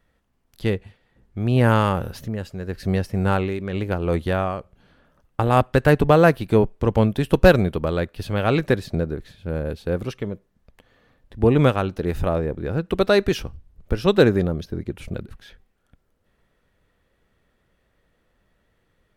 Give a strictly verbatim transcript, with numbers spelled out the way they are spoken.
Και μία στη μία συνέντευξη, μία στην άλλη, με λίγα λόγια, αλλά πετάει το μπαλάκι και ο προπονητής το παίρνει το μπαλάκι και σε μεγαλύτερη συνέντευξη, σε, σε εύρος και με την πολύ μεγαλύτερη εφράδια που διαθέτει, το πετάει πίσω. Περισσότερη δύναμη στη δική του συνέντευξη.